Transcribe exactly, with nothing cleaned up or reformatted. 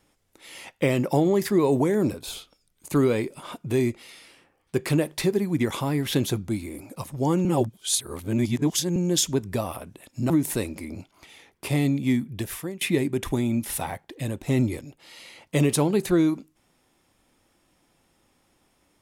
And only through awareness, through a the the connectivity with your higher sense of being, of one servantness with God, not through thinking, can you differentiate between fact and opinion. And it's only through